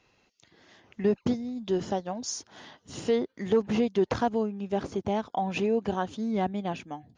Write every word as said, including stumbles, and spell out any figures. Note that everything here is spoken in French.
Le pays de Fayence fait l'objet de travaux universitaires en géographie et aménagement.